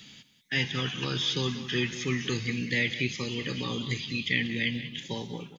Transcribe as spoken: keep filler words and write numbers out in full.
I thought was so dreadful to him that he forgot about the heat and went forward.